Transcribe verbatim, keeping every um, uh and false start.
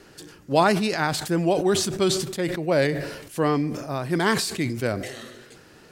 why he asked them, what we're supposed to take away from uh, him asking them.